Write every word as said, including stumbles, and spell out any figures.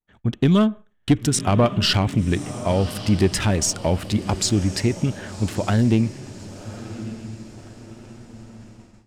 Und immer gibt es aber einen scharfen Blick auf die Details, auf die Absurditäten und vor allen Dingen